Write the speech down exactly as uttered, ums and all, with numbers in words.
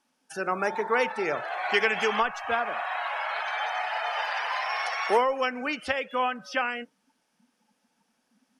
I said, I'll make a great deal. You're going to do much better. Or when we take on China,